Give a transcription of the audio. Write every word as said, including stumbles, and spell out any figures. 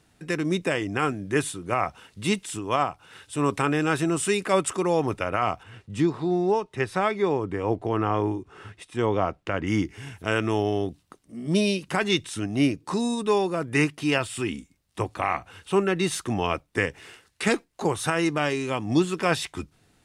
てるみたいなんですが、実はその種なしのスイカを作ろう思ったら受粉を手作業で行う必要があったり、あの実果実に空洞ができやすいとか、そんなリスクもあって結構栽培が難しくって